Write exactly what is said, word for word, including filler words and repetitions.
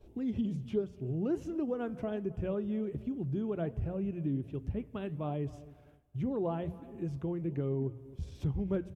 Please just listen to what I'm trying to tell you. If you will do what I tell you to do, if you'll take my advice, your life is going to go so much